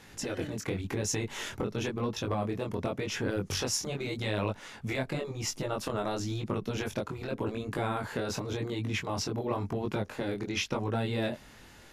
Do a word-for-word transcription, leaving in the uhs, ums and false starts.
a technické výkresy, protože bylo třeba, aby ten potápěč přesně věděl, v jakém místě na co narazí, protože v takovýchhle podmínkách samozřejmě, i když má sebou lampu, tak když ta voda je